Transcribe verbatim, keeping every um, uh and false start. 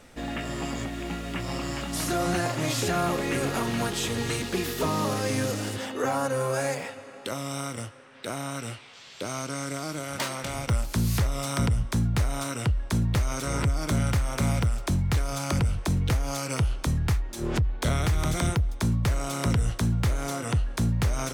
So let me show you I'm what you need before you run away. Da da da da da da da da da da da da da da da da da.